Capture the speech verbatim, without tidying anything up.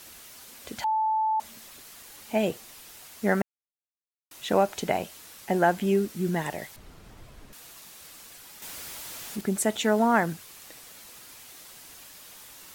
to tell hey, you're a man. Show up today. I love you. You matter. You can set your alarm.